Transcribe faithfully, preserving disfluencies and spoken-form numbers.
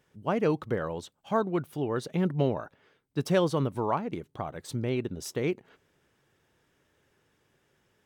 white oak barrels, hardwood floors, and more. Details on the variety of products made in the state